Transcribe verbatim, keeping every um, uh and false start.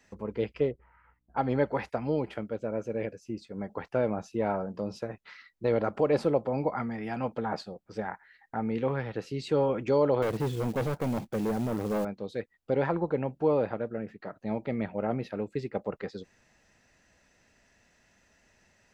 porque es que a mí me cuesta mucho empezar a hacer ejercicio, me cuesta demasiado. Entonces, de verdad, por eso lo pongo a mediano plazo. O sea, a mí los ejercicios, yo los ejercicios son cosas que nos peleamos los dos. Entonces, pero es algo que no puedo dejar de planificar. Tengo que mejorar mi salud física porque se